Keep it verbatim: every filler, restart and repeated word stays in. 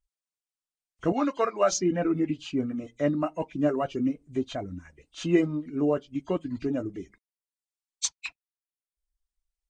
Kawuono kor lwasi ne ronya odiechieng' ni en ma ok inyal wacho ni dhi chalo nade. Chieng', luoch gi koth duto nyalo bedo.